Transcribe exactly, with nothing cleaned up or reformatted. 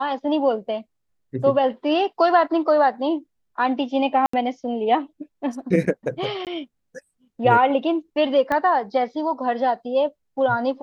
हाँ, ऐसे नहीं बोलते। तो बोलती है कोई बात नहीं, कोई बात नहीं, आंटी जी ने कहा, मैंने सुन लिया। यार लेकिन फिर देखा था, जैसे ही वो घर जाती है, पुरानी